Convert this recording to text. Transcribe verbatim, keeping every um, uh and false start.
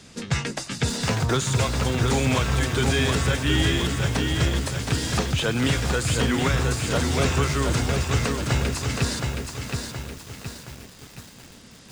Le soir tombe, pour moi tu te déshabilles. J'admire ta silhouette, ta contre-jour.